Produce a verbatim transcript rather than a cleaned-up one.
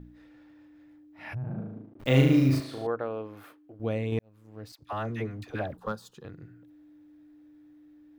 any sort of way of responding to that question.